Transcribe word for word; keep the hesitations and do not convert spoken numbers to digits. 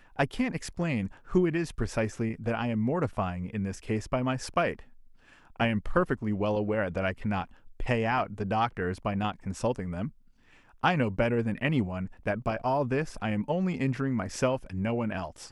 I can't explain who it is precisely that I am mortifying in this case by my spite. I am perfectly well aware that I cannot pay out the doctors by not consulting them. I know better than anyone that by all this I am only injuring myself and no one else.